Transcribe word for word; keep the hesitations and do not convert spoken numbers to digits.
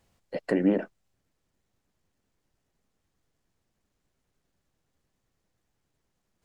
escribir.